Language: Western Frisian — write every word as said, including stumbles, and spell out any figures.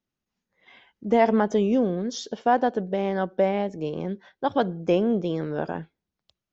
Dêr moatte jûns, foardat de bern op bêd geane, noch wat dingen dien wurde.